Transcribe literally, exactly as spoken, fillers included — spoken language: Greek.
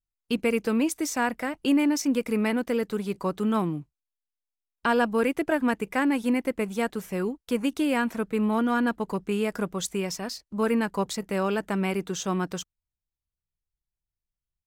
Η περιτομή στη σάρκα είναι ένα συγκεκριμένο τελετουργικό του νόμου. Αλλά μπορείτε πραγματικά να γίνετε παιδιά του Θεού και δίκαιοι άνθρωποι μόνο αν αποκοπεί η ακροποστία σας, μπορεί να κόψετε όλα τα μέρη του σώματος